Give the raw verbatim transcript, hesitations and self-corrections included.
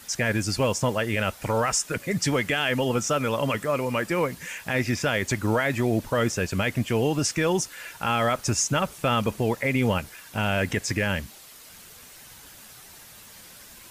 skaters as well. It's not like you're going to thrust them into a game. All of a sudden, they're like, oh my God, what am I doing? As you say, it's a gradual process of making sure all the skills are up to snuff uh, before anyone uh, gets a game.